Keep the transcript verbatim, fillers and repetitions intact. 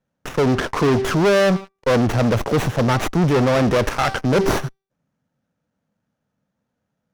Funk Kultur und haben das große Format Studio neun, der Tag mit.